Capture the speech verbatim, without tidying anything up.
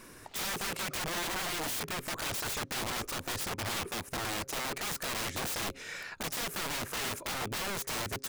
Jonathan K. Cabrera is shipping forecast for temperature based on behalf of the telecast coverage. Say a temperature of five on Wednesday, the